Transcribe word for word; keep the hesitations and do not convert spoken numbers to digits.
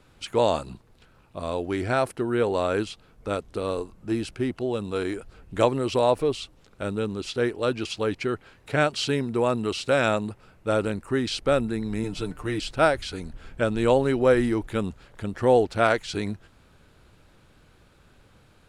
It's gone. Uh, we have to realize that uh, these people in the governor's office and in the state legislature can't seem to understand that increased spending means increased taxing, and the only way you can control taxing